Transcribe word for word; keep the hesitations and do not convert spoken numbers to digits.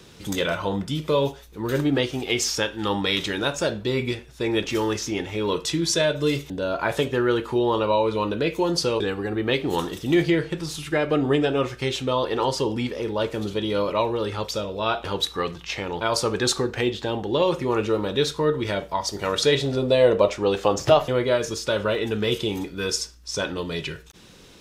you can get at Home Depot, and we're going to be making a Sentinel Major, and that's that big thing that you only see in Halo two, sadly. And uh, I think they're really cool, and I've always wanted to make one, so today we're going to be making one. If you're new here, hit the subscribe button, ring that notification bell, and also leave a like on this video. It all really helps out a lot. It helps grow the channel. I also have a Discord page down below if you want to join my Discord. We have awesome conversations in there and a bunch of really fun stuff. Anyway, guys, let's dive right into making this Sentinel Major.